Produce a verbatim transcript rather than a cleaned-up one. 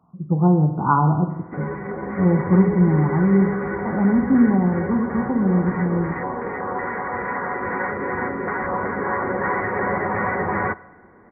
صغير بقى على قد كده خروج من العين. أنا ممكن جوز مثلا